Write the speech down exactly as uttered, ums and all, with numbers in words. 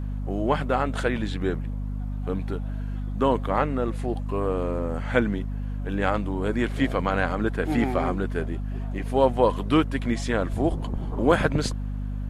وواحدة عند خليل الجبابلي، فهمت؟ دونك عندنا الفوق حلمي اللي عنده هذه الفيفا معناها عملتها فيفا عملتها هذه، يفو افواغ دو تكنيسيان الفوق وواحد مس